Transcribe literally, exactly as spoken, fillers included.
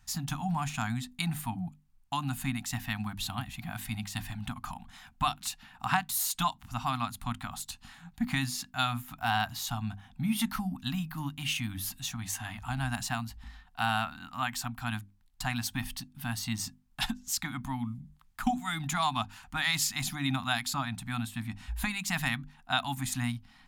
listen to all my shows in full on the Phoenix F M website if you go to phoenix f m dot com. But I had to stop the Highlights podcast because of uh, some musical legal issues, shall we say. I know that sounds uh, like some kind of Taylor Swift versus Scooter Braun courtroom drama, but it's it's really not that exciting, to be honest with you. Phoenix F M, uh, obviously,